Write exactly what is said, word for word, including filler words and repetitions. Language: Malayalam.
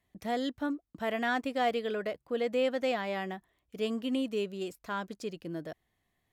ധൽഭം ഭരണാധികാരികളുടെ കുലദേവതയായാണ് രങ്കിണി ദേവിയെ സ്ഥാപിച്ചിരിക്കുന്നത്.